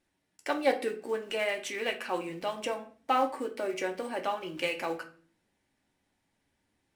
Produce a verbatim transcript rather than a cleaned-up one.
今日奪冠嘅主力球員當中，包括隊長都係當年嘅舊